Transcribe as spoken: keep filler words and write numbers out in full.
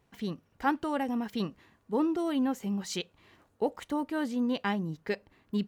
フィン、パントーラガマフィン、盆通りの戦後史、奥東京人に会いに行く、日